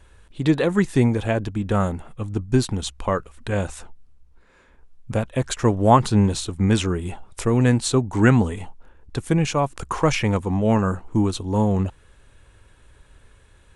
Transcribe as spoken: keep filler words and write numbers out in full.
He did everything that had to be done of the business part of death. That extra wantonness of misery, thrown in so grimly, to finish off the crushing of a mourner who was alone.